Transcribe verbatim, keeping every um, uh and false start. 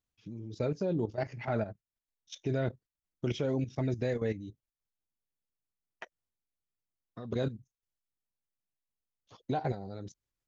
في المسلسل وفي اخر حلقه، عشان كده كل شويه اقوم خمس دقايق واجي. بجد. لا انا انا